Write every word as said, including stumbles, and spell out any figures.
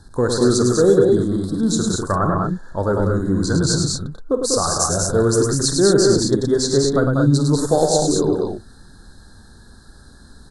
Of course, he was afraid of being accused of the crime, although he knew he was innocent. But besides that, there was the conspiracy to get the estate by means of a false will.